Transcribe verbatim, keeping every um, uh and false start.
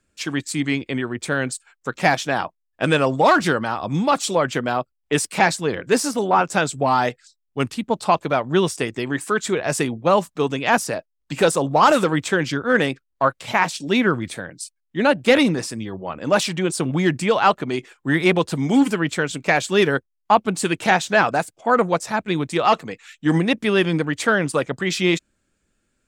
you're receiving in your returns for cash now. And then a larger amount, a much larger amount, is cash later. This is a lot of times why when people talk about real estate, they refer to it as a wealth building asset, because a lot of the returns you're earning are cash later returns. You're not getting this in year one unless you're doing some weird deal alchemy where you're able to move the returns from cash later up into the cash now. That's part of what's happening with deal alchemy. You're manipulating the returns like appreciation